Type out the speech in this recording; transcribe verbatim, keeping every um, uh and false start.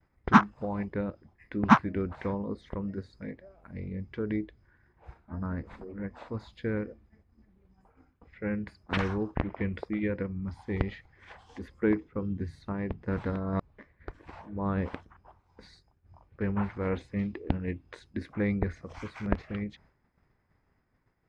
two point two zero dollars from this site. I entered it and I requested friends. I hope you can see here a message displayed from this site that uh, my payment were sent, and it's displaying a success message.